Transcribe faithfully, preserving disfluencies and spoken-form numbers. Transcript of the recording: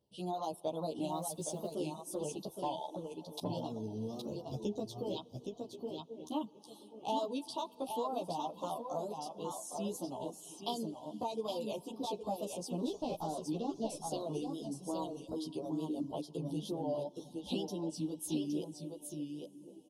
making our life better right now, specifically the way to fall. I think that's great. I think that's great. Yeah. Uh, we've talked before about how art is seasonal. And by the way, I think we should preface this: when we say art, we don't necessarily mean one particular medium, like the visual paintings you would see, you would see